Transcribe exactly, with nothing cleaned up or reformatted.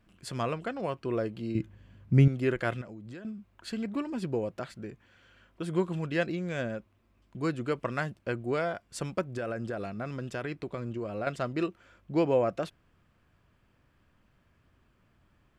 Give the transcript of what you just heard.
semalam kan waktu lagi minggir karena hujan, seinget gue lu masih bawa tas deh. Terus gue kemudian inget, gue juga pernah, eh, gue sempet jalan-jalanan mencari tukang jualan sambil gue bawa tas.